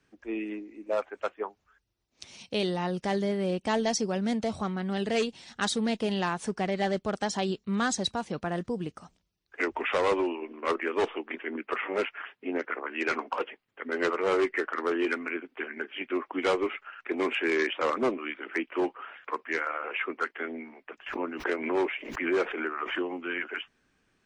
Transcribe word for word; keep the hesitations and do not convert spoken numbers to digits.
y, y la aceptación. El alcalde de Caldas, igualmente, Juan Manuel Rey, asume que en la azucarera de Portas hay más espacio para el público. Creo que o sábado habría doce ou quince mil personas e na Carballeira non collen. Tamén é verdade que a Carballeira necesita os cuidados que non se estaban dando e, de feito, a propia Xunta que ten patrimonio que nos impide a celebración de festas.